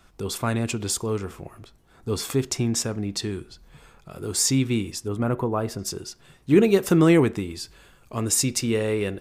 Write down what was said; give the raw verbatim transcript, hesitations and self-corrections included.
those financial disclosure forms, those fifteen seventy-twos, uh, those C Vs, those medical licenses. You're going to get familiar with these on the C T A and,